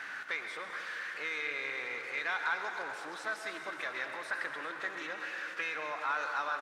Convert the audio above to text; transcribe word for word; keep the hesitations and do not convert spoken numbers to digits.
penso, eh, era algo confusa, sí, porque había cosas que tú no entendías, pero al avanzar